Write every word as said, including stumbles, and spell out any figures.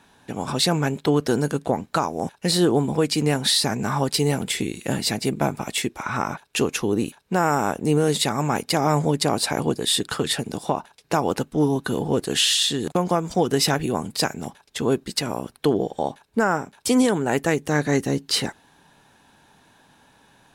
好像蛮多的那个广告哦，但是我们会尽量删，然后尽量去呃想尽办法去把它做处理。那你们想要买教案或教材或者是课程的话，到我的部落格或者是关关破的虾皮网站哦，就会比较多哦。那今天我们来带大概在讲